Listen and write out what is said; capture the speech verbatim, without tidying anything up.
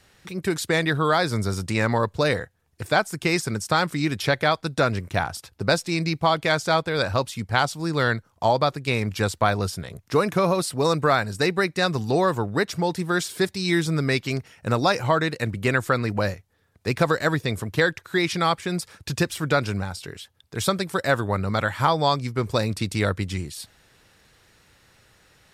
looking to expand your horizons as a D M or a player? If that's the case, then it's time for you to check out the Dungeon Cast, the best D and D podcast out there that helps you passively learn all about the game just by listening. Join co-hosts Will and Brian as they break down the lore of a rich multiverse fifty years in the making in a lighthearted and beginner-friendly way. They cover everything from character creation options to tips for dungeon masters. There's something for everyone, no matter how long you've been playing T T R P Gs.